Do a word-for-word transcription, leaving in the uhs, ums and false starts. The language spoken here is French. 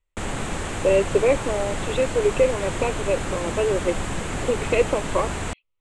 Ben, c'est vrai que c'est un sujet sur lequel on n'a pas, enfin, on n'a pas de regrets encore.